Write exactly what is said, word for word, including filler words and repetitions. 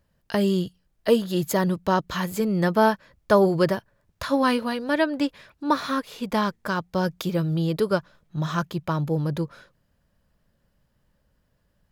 ꯑꯩ ꯑꯩꯒꯤ ꯏꯆꯥꯅꯨꯄꯥ ꯐꯥꯖꯤꯟꯅꯕ ꯇꯧꯕꯗ ꯊꯋꯥꯏ ꯋꯥꯏ ꯃꯔꯝꯗꯤ ꯃꯍꯥꯛ ꯍꯤꯗꯥꯛ ꯀꯥꯞꯄ ꯀꯤꯔꯝꯃꯤ ꯑꯗꯨꯒ ꯃꯍꯥꯛꯀꯤ ꯄꯥꯝꯕꯣꯝ ꯑꯗꯨ